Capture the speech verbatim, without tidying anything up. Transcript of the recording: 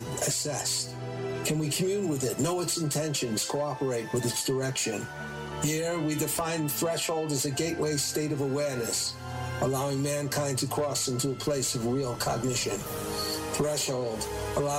assessed? Can we commune with it, know its intentions, cooperate with its direction? Here, we define threshold as a gateway state of awareness, allowing mankind to cross into a place of real cognition. Threshold allows